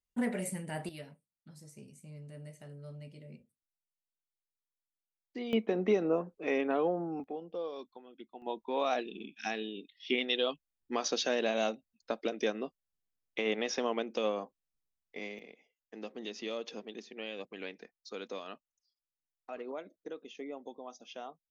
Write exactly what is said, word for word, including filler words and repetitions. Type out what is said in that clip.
representativa. No sé si, si entendés a dónde quiero ir. Sí, te entiendo. En algún punto como que convocó al, al género, más allá de la edad que estás planteando. En ese momento, eh, en dos mil dieciocho, dos mil diecinueve, dos mil veinte, sobre todo, ¿no? Ahora igual creo que yo iba un poco más allá